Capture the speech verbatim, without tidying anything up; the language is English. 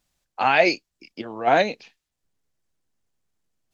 I, you're right.